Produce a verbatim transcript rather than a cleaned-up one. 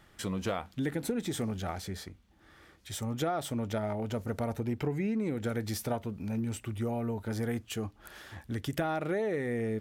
Sono già? Le canzoni ci sono già, sì sì. Ci sono già, sono già, ho già preparato dei provini, ho già registrato nel mio studiolo casereccio le chitarre,